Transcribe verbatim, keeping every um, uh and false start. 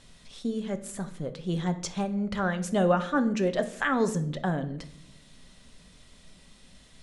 He had suffered. He had ten times, no, a hundred, a thousand earned.